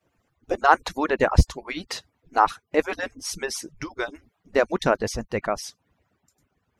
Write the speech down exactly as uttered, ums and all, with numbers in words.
Benannt wurde der Asteroid nach Evelyn Smith Dugan, der Mutter des Entdeckers.